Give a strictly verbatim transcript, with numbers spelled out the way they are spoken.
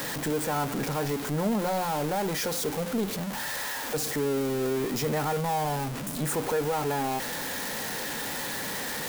Tu veux faire un trajet plus long, là, là les choses se compliquent. Hein, parce que généralement, il faut prévoir la...